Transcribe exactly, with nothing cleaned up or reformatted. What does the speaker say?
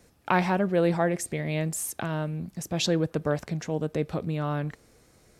I had a really hard experience, um, especially with the birth control that they put me on.